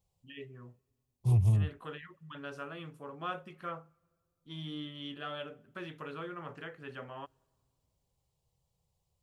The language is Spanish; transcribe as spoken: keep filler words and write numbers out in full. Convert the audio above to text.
colegio. En Ujú. el colegio, como en la sala de informática. Y la verdad, pues y por eso hay una materia que se llamaba